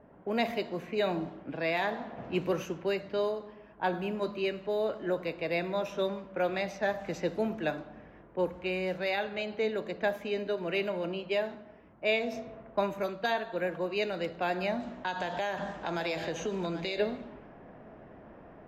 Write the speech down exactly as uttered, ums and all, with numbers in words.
una ejecución real y, por supuesto, al mismo tiempo lo que queremos son promesas que se cumplan, porque realmente lo que está haciendo Moreno Bonilla es confrontar con el Gobierno de España, atacar a María Jesús Montero,